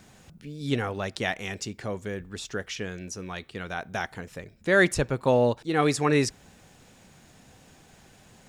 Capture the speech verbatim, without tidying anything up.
you know, like, yeah, anti-COVID restrictions and like, you know, that, that kind of thing. Very typical. You know, he's one of these